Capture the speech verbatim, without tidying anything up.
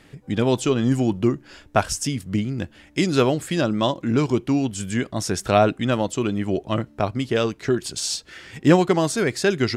Une aventure de niveau deux par Steve Bean, et nous avons finalement le retour du dieu ancestral, une aventure de niveau un par Michael Curtis. Et on va commencer avec celle que je